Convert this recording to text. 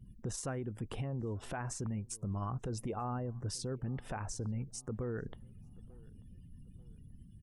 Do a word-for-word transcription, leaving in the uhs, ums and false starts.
The sight of the candle fascinates the moth as the eye of the serpent fascinates the bird.